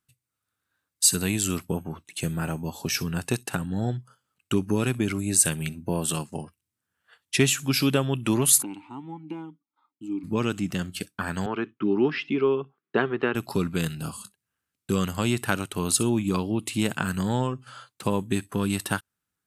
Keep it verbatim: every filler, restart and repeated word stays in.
صدای زوربا بود که مرا با خشونت تمام دوباره به روی زمین باز آورد. چشم گشودم و درست در همان دم زوربا را دیدم که انار درشتی را دم در کلبه انداخت. دانهای تر و تازه و یاقوتی انار تا به پای تخت